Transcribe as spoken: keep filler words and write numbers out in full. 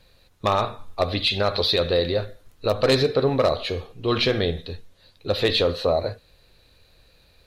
ma, avvicinatosi a Delia, la prese per un braccio, dolcemente, la fece alzare